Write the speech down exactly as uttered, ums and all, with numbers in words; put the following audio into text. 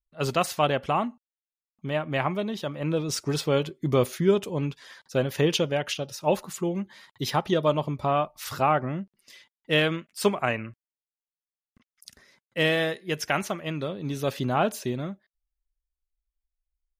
Also das war der Plan. Mehr, mehr haben wir nicht. Am Ende ist Griswold überführt und seine Fälscherwerkstatt ist aufgeflogen. Ich habe hier aber noch ein paar Fragen. Ähm, zum einen, äh, jetzt ganz am Ende in dieser Finalszene